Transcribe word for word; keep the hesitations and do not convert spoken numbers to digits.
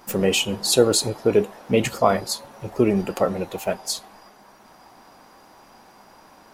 Information Service included major clients, including the Department of Defense.